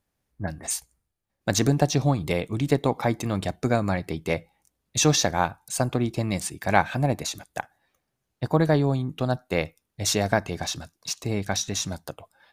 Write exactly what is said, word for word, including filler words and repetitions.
なんです。まあ、自分たち本位で売り手と買い手のギャップが生まれていて、消費者がサントリー天然水から離れてしまった。これが要因となってシェアが低下しま、低下してしまったと